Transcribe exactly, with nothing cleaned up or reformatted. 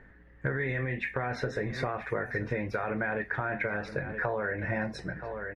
Every image processing software contains automatic contrast and color enhancement.